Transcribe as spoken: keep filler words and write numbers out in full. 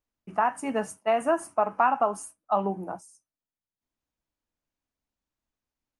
i destreses per part dels alumnes.